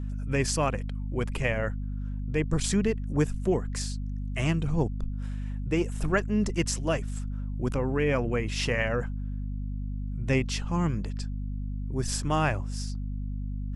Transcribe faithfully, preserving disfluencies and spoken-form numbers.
They sought it with care. They pursued it with forks and hope. They threatened its life with a railway share. They charmed it with smiles